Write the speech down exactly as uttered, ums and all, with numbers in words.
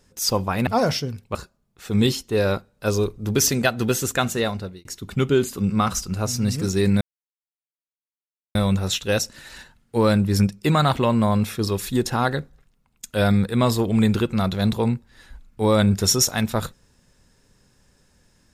zur Weihnacht. Ah ja, schön. Für mich der, also du bist den, du bist das ganze Jahr unterwegs. Du knüppelst und machst und hast mhm. du nicht gesehen, ne? Und hast Stress. Und wir sind immer nach London für so vier Tage. Ähm, immer so um den dritten Advent rum. Und das ist einfach